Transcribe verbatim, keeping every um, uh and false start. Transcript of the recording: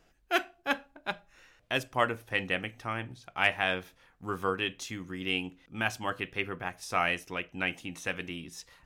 As part of pandemic times, I have reverted to reading mass market paperback sized like nineteen seventies